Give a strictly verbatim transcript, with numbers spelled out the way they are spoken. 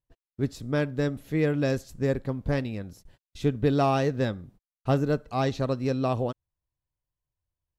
which made them fear lest their companions should belie them. Hazrat Aisha radiallahu anha